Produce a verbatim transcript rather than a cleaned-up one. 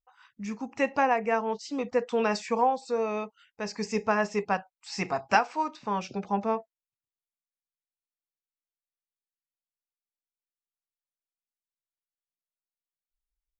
Du coup, peut-être pas la garantie, mais peut-être ton assurance, euh, parce que c'est pas, c'est pas, c'est pas de ta faute. Enfin, je comprends pas.